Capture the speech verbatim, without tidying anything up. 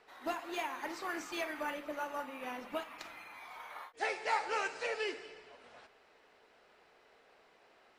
But yeah, I just want to see everybody because I love you guys. But take that, little Jimmy!